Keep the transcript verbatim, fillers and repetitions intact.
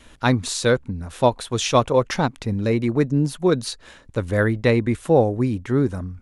I'm certain a fox was shot or trapped in Lady Widden's woods the very day before we drew them.